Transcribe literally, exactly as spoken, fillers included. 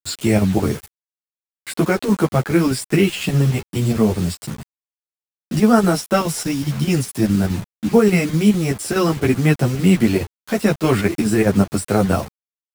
куски обоев. Штукатурка покрылась трещинами и неровностями. Диван остался единственным, более-менее целым предметом мебели, хотя тоже изрядно пострадал.